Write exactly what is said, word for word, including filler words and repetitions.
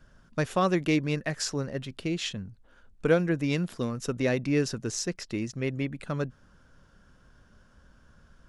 My father gave me an excellent education, but under the influence of the ideas of the sixties made me become a